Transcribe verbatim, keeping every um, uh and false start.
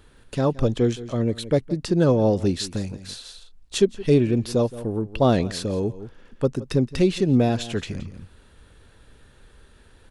Cowpunchers aren't expected to know all these things. Chip hated himself for replying so, but the temptation mastered him.